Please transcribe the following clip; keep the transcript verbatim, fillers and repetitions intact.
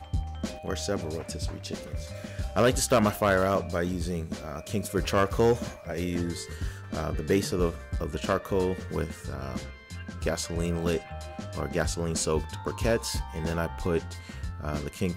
or several rotisserie chickens. I like to start my fire out by using uh, Kingsford charcoal. I use uh, the base of the, of the charcoal with uh, gasoline lit or gasoline soaked briquettes, and then I put uh, the King